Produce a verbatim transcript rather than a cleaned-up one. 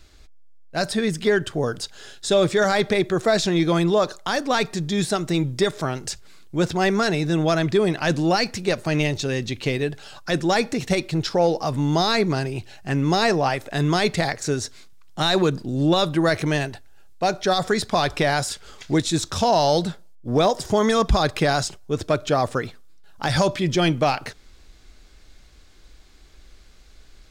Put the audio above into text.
That's who he's geared towards. So if you're a high-paid professional, you're going, look, I'd like to do something different with my money than what I'm doing. I'd like to get financially educated. I'd like to take control of my money and my life and my taxes. I would love to recommend Buck Joffrey's podcast, which is called Wealth Formula Podcast with Buck Joffrey. I hope you join Buck.